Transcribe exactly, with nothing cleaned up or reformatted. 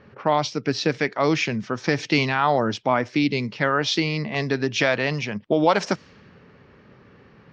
across the Pacific Ocean for fifteen hours by feeding kerosene into the jet engine. Well, what if the